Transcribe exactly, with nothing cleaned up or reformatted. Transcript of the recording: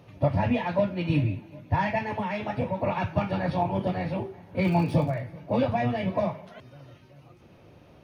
তথাপি আগত নিদিবি। তাৰ কাৰণে মই আই মাতৃসকলক আহ্বান জনাইছোঁ, অনুৰোধ জনাইছোঁ এই মঞ্চ পাই। কৰিব পাৰিব লাগিব কওক।